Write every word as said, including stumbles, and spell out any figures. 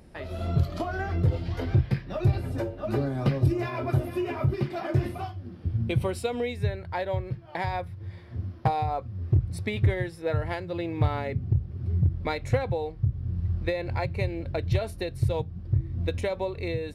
If for some reason I don't have uh, speakers that are handling my my treble, then I can adjust it so the treble is